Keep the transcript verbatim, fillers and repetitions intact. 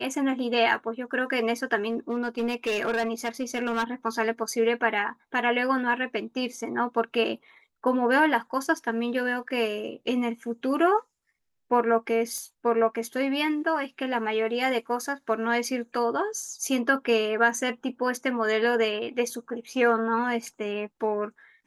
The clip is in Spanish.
esa no es la idea. Pues yo creo que en eso también uno tiene que organizarse y ser lo más responsable posible para, para luego no arrepentirse, ¿no? Porque como veo las cosas, también yo veo que en el futuro, por lo que es, por lo que estoy viendo, es que la mayoría de cosas, por no decir todas, siento que va a ser tipo este modelo de, de suscripción, ¿no? Este, por